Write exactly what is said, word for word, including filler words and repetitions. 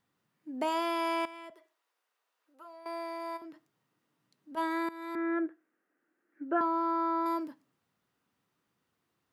Bab, bomb, bomb, bomb.